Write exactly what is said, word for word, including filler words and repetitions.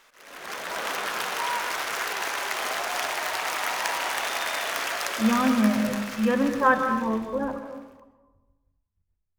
Yani yarım saatim olsa